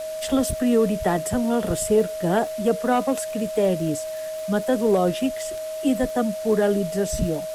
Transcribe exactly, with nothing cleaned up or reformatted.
les prioritats en la recerca i aprova els criteris metodològics i de temporalització.